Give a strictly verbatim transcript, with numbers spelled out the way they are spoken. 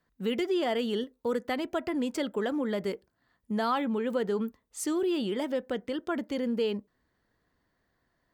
விடுதி அறையில் ஒரு தனிப்பட்ட நீச்சல் குளம் உள்ளது. நாள் முழுவதும் சூரிய இளவெப்பத்தில் படுத்திருந்தேன்.